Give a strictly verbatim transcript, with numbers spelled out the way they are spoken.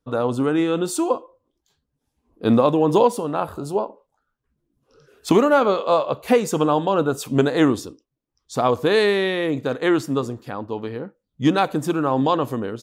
that was already a Nesua. And the other one's also a Nach as well. So we don't have a, a, a case of an Almana that's Mina Erusin. So I would think that Erusin doesn't count over here. You're not considered an Almana from Erusin.